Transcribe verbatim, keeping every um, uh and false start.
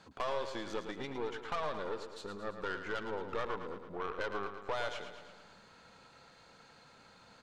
The policies of the English colonists and of their general government were ever flashing.